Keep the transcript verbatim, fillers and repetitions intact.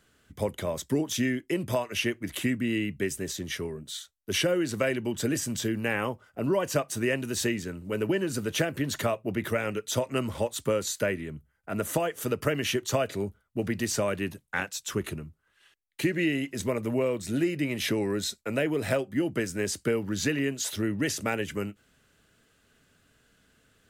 Podcast brought to you in partnership with Q B E Business Insurance. The show is available to listen to now and right up to the end of the season, when the winners of the Champions Cup will be crowned at Tottenham Hotspur Stadium and the fight for the Premiership title will be decided at Twickenham. Q B E is one of the world's leading insurers, and they will help your business build resilience through risk management.